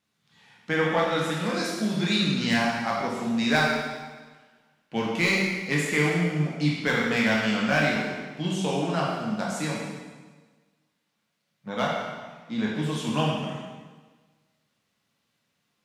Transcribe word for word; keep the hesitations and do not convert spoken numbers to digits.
Pero cuando el Señor escudriña a profundidad, ¿por qué es que un hipermegamillonario puso una fundación? ¿Verdad? Y le puso su nombre.